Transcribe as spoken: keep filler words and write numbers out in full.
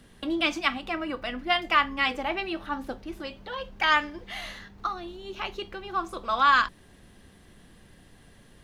นี่ไงฉันอยากให้แกมาอยู่เป็นเพื่อนกันไงจะได้ไม่มีความสุขที่สวิตด้วยกันโอ้ยแค่คิดก็มีความสุขแล้วอะ